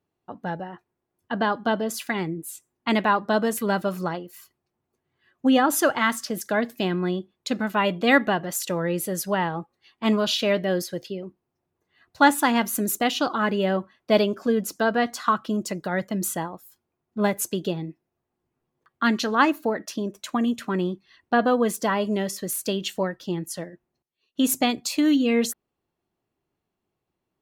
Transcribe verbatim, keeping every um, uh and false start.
Bubba, about Bubba's friends, and about Bubba's love of life. We also asked his Garth family to provide their Bubba stories as well, and we'll share those with you. Plus, I have some special audio that includes Bubba talking to Garth himself. Let's begin. On July fourteenth, twenty twenty, Bubba was diagnosed with stage four cancer. He spent two years